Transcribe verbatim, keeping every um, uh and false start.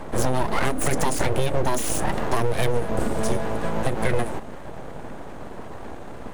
so hat sich das ergeben, dass dann eben die, die